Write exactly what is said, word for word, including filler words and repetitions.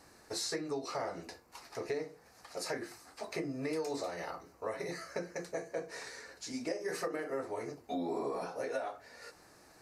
a single hand, okay? That's how fucking nails I am, right? So you get your fermented wine, ooh, like that.